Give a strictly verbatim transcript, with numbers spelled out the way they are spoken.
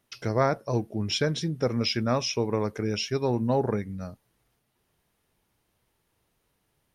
Soscavat el consens internacional sobre la creació del nou regne.